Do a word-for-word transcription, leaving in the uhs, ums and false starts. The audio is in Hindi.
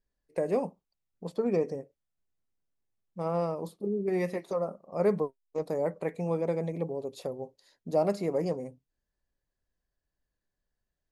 था जो, उस पर भी गए थे। हाँ उस पर भी गए थे थोड़ा। अरे बढ़िया था यार, ट्रैकिंग वगैरह करने के लिए बहुत अच्छा है वो। जाना चाहिए भाई हमें।